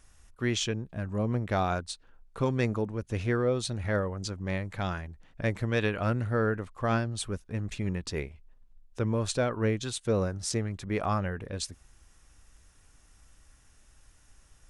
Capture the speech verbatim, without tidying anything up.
Grecian, and Roman gods commingled with the heroes and heroines of mankind and committed unheard of crimes with impunity, the most outrageous villain seeming to be honored as the